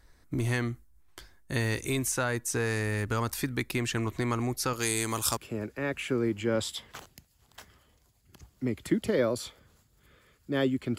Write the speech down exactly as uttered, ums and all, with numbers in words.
מהם אינסייטס ברמת פידבקים שהם נותנים על מוצרים, על חב... Can actually just make two tails. Now you can